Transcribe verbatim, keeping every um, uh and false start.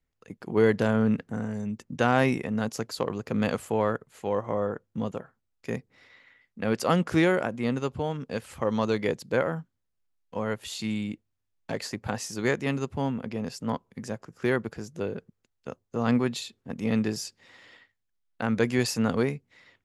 like wear down and die, and that's like sort of like a metaphor for her mother. Okay. Now it's unclear at the end of the poem if her mother gets better or if she actually passes away at the end of the poem. Again, it's not exactly clear because the the, the language at the end is ambiguous in that way.